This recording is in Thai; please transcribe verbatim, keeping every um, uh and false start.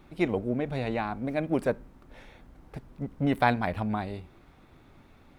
ไม่คิดว่ากูไม่พยายามไม่งั้นกูจะมีแฟนใหม่ทำไม